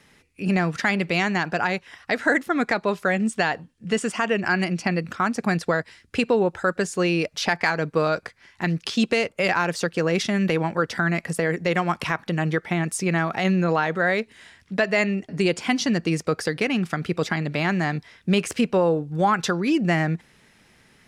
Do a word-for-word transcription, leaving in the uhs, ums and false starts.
you know, trying to ban that. But I, I've heard from a couple of friends that this has had an unintended consequence where people will purposely check out a book and keep it out of circulation. They won't return it because they're they don't want Captain Underpants, you know, in the library. But then the attention that these books are getting from people trying to ban them makes people want to read them.